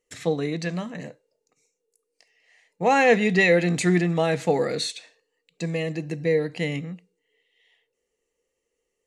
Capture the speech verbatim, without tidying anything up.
fully deny it. "Why have you dared intrude in my forest?" demanded the Bear King.